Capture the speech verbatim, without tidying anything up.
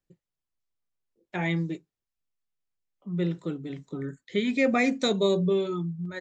Time भी बिल्कुल बिल्कुल ठीक है भाई। तब अब मैं